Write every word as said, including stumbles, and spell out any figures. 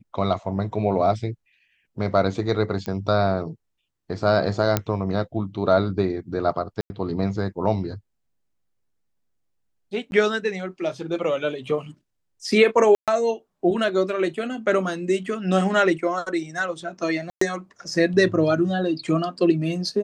con la forma en cómo lo hacen. Me parece que representa esa, esa gastronomía cultural de, de la parte tolimense de Colombia. Sí, yo no he tenido el placer de probar la lechona. Sí he probado una que otra lechona, pero me han dicho no es una lechona original, o sea, todavía no he tenido el placer de probar una lechona tolimense